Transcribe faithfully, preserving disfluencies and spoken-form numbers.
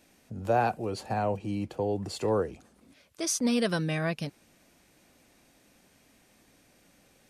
That was how he told the story. This Native American